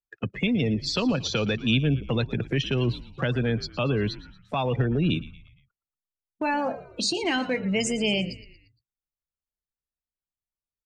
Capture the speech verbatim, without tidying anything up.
opinion, so much so that even elected officials, presidents, others followed her lead. Well, she and Albert visited